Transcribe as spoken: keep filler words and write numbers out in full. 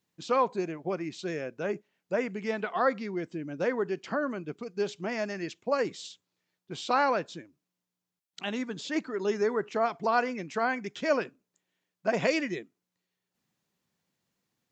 insulted at what he said. They, they began to argue with him, and they were determined to put this man in his place, to silence him. And even secretly, they were try, plotting and trying to kill him. They hated him.